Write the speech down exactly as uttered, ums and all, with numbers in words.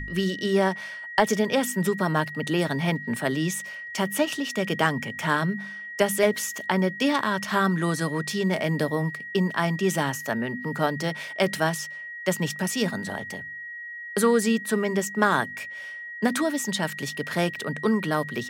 wie ihr, als ihr den ersten Supermarkt mit leeren Händen verließ, tatsächlich der Gedanke kam, dass selbst eine derart harmlose Routineänderung in ein Desaster münden konnte, etwas, das nicht passieren sollte. So sieht zumindest Mark, naturwissenschaftlich geprägt und unglaublich